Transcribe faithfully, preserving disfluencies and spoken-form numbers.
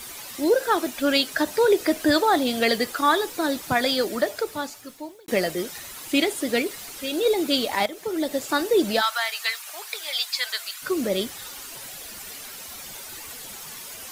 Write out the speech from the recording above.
ஊர்காவற்றுறை கத்தோலிக்க தேவாலயங்களது காலத்தால் பழைய உடக்கு பாஸ்கு பொம்மைகளது சிரசுகள் தென்னிலங்கை அரும்பொருளக சந்தை வியாபாரிகள் கூட்டியள்ளி சென்று விற்கும் வரை